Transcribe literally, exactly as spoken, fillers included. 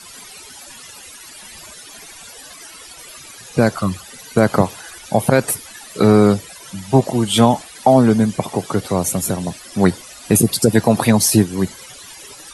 D'accord, d'accord. En fait, euh, beaucoup de gens ont le même parcours que toi, sincèrement. Oui. Et c'est tout à fait compréhensible, oui.